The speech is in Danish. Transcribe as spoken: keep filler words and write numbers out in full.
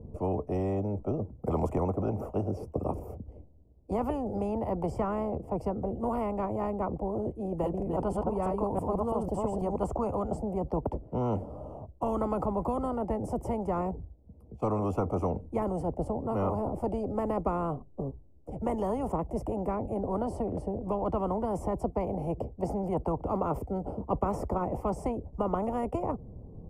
få en bøde, eller måske underkøbet en frihedsstraf. Jeg vil mene, at hvis jeg for eksempel... Nu har jeg engang, jeg engang boet i Valby, og der skulle jeg gå fra Rødovre station hjem, der skulle jeg under sådan en viadukt. Mm. Og når man kommer gående under den, så tænkte jeg... Så er du en udsat person? Jeg er en udsat person, når jeg går her, fordi man er bare... Øh. Man lavede jo faktisk engang en undersøgelse, hvor der var nogen, der havde sat sig bag en hæk ved sådan en viadukt om aftenen, og bare skreg for at se, hvor mange reagerer.